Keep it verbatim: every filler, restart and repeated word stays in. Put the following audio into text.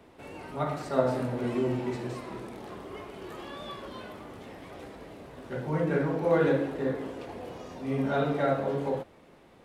maksaa sinulle julkisesti. Ja kun te rukoilette, niin älkää olko